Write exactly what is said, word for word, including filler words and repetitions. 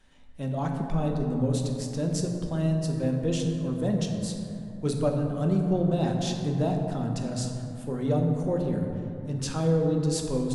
and occupied in the most extensive plans of ambition or vengeance, was but an unequal match in that contest for a young courtier entirely disposed